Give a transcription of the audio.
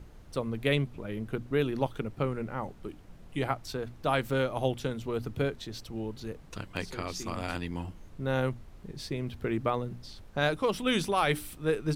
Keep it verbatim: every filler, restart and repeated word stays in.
on the gameplay and could really lock an opponent out, but you had to divert a whole turn's worth of purchase towards it. Don't make so cards seemed, like that anymore. No, it seemed pretty balanced. Uh, of course, Lose Life, the, the